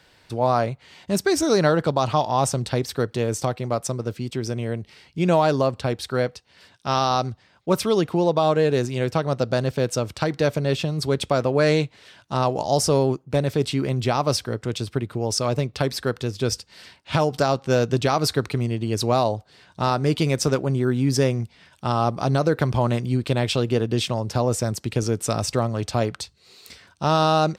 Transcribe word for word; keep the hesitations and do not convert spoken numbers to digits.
why. And it's basically an article about how awesome TypeScript is, talking about some of the features in here. And, you know, I love TypeScript. Um, What's really cool about it is, you know, talking about the benefits of type definitions, which, by the way, uh, will also benefit you in JavaScript, which is pretty cool. So I think TypeScript has just helped out the, the JavaScript community as well, uh, making it so that when you're using uh, another component, you can actually get additional IntelliSense because it's uh, strongly typed. Um,